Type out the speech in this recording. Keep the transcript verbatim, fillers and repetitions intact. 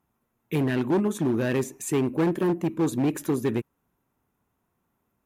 En algunos lugares se encuentran tipos mixtos de vegetación.